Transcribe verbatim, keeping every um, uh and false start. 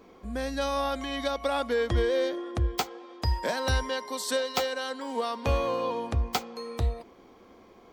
Melhor amiga pra beber, ela é minha conselheira no amor.